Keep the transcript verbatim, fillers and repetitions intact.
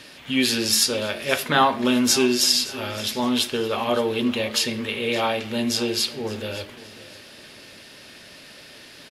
uses uh, F-mount lenses, uh, as long as they're the auto-indexing, the A I lenses or the